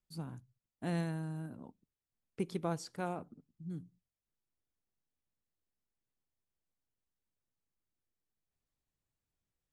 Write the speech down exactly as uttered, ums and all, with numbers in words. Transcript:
Güzel. Ee, peki başka? Hı,